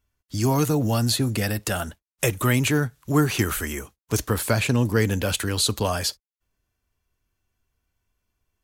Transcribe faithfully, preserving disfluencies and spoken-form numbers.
You're the ones who get it done. At Grainger, we're here for you with professional-grade industrial supplies.